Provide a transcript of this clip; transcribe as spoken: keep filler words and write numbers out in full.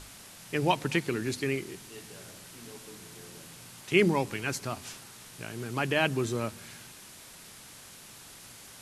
In what particular? Just any? Did, uh, team roping. Team roping, that's tough. Yeah, amen. My dad was a